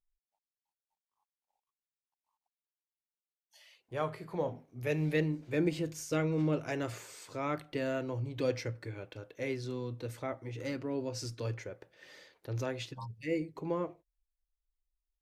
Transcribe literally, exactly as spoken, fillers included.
Ja, okay, guck mal, wenn, wenn, wenn mich jetzt, sagen wir mal, einer fragt, der noch nie Deutschrap gehört hat, ey, so, der fragt mich, ey, Bro, was ist Deutschrap? Dann sage ich dem so, ey, guck mal,